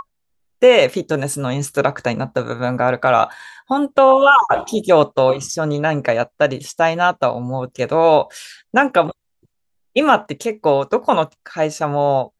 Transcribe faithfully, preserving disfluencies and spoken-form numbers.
で、フィットネスのインストラクターになった部分があるから、本当は企業と一緒に何かやったりしたいなとは思うけど、なんかもう今って結構どこの会社も